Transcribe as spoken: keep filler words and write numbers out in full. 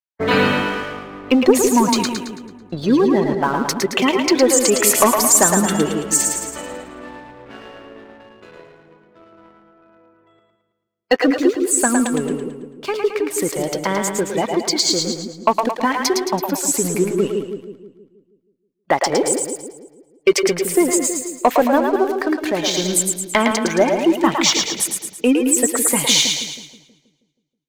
In this module, you will learn about the characteristics of sound waves. A complete sound wave can be considered as the repetition of the pattern of a single wave. That is, it consists of a number of compressions and rarefactions in succession.